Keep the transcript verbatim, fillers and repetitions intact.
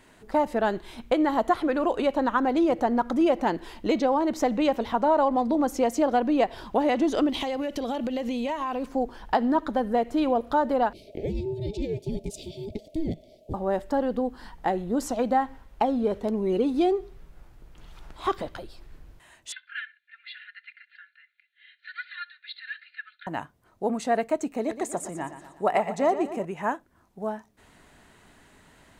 كافرا إنها تحمل رؤية عملية نقدية لجوانب سلبية في الحضارة والمنظومة السياسية الغربية، وهي جزء من حيوية الغرب الذي يعرف النقد الذاتي والقادر على مراجعة وتصحيح الأخطاء، وهو يفترض أن يسعد أي تنويري حقيقي. شكرا لمشاهدتك ترندنج، سنسعد باشتراكك بالقناة ومشاركتك لقصصنا وإعجابك بها و